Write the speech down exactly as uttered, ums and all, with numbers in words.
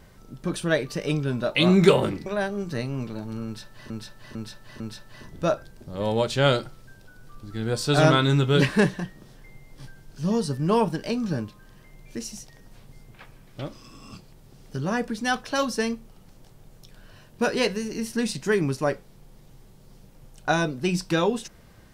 Books related to England. Up England. England, England, and, and, and, but... Oh, watch out. There's going to be a scissor um, man in the book. Laws of Northern England. This is... Oh. The library's now closing. But yeah, this, this lucid dream was like... Um, these girls...